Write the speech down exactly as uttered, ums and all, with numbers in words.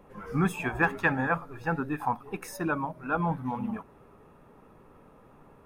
Monsieur Vercamer vient de défendre excellemment l'amendement numéro